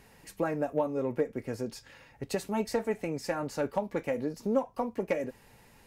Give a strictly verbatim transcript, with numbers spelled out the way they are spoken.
Explain that one little bit because it's it just makes everything sound so complicated. It's not complicated.